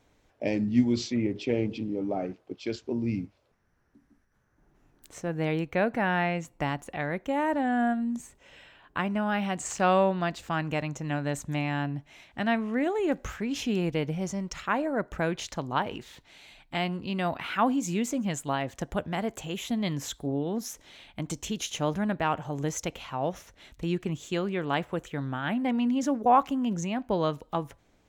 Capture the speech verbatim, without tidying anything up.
and you will see a change in your life. But just believe. So there you go, guys. That's Eric Adams. I know I had so much fun getting to know this man, and I really appreciated his entire approach to life and, you know, how he's using his life to put meditation in schools and to teach children about holistic health, that you can heal your life with your mind. I mean, he's a walking example of, of